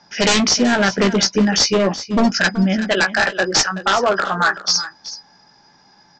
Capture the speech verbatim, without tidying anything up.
referència a la predestinació, un fragment de la carta de Sant Pau als romans.